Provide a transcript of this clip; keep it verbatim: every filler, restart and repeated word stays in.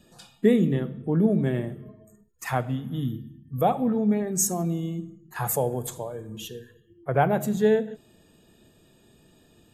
بین علوم طبیعی و علوم انسانی تفاوت قائل میشه و در نتیجه